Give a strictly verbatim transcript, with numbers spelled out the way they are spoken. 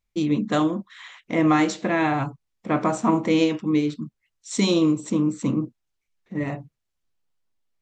então é mais para para passar um tempo mesmo. Sim, sim, sim. É.